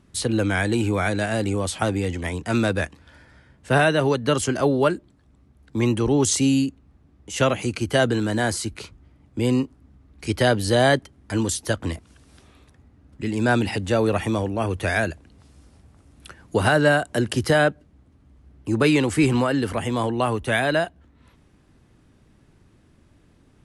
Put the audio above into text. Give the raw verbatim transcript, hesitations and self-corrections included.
وسلم عليه وعلى آله وأصحابه أجمعين. أما بعد، فهذا هو الدرس الأول من دروس شرح كتاب المناسك من كتاب زاد المستقنع للإمام الحجاوي رحمه الله تعالى. وهذا الكتاب يبين فيه المؤلف رحمه الله تعالى